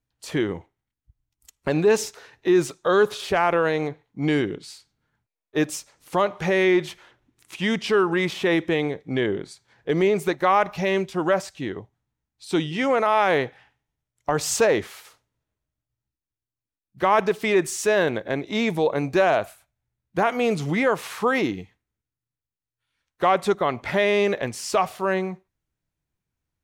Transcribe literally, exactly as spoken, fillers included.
two. And this is earth-shattering news. It's front page, future-reshaping news. It means that God came to rescue. So you and I are safe. God defeated sin and evil and death. That means we are free. God took on pain and suffering.